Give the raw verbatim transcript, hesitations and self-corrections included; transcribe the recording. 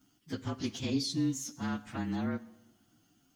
The publications are primarily